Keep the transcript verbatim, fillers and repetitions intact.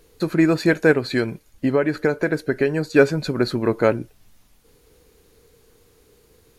Ha sufrido cierta erosión, y varios cráteres pequeños yacen sobre su brocal.